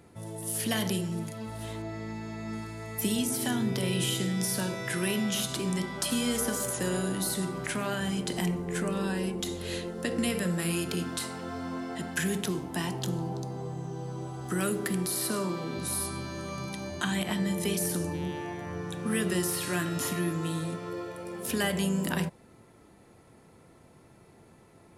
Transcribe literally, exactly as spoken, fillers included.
Flooding. These foundations are drenched in the tears of those who tried and tried, but never made it. A brutal battle. Broken souls. I am a vessel. Rivers run through me. Flooding, I